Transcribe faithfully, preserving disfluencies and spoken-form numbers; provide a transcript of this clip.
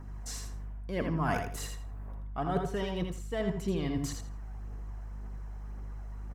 It might. I'm not saying it's sentient.